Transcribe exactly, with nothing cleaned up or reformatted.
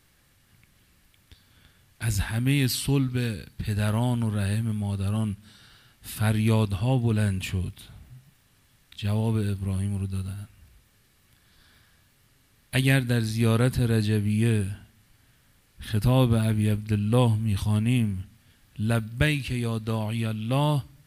از همه صلب پدران و رحم مادران فریادها بلند شد، جواب ابراهیم رو دادن. اگر در زیارت رجبیه خطاب ابی عبدالله میخوانیم لبیک یا داعی الله،